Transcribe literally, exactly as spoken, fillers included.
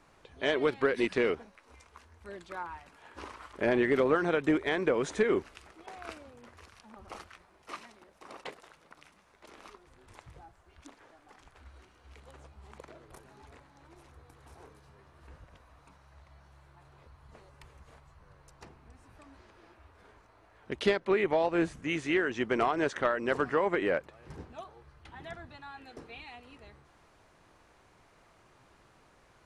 And with Brittany too. For a drive. And you're going to learn how to do endos too. I can't believe all this, these years you've been on this car and never drove it yet. Nope, I've never been on the van either.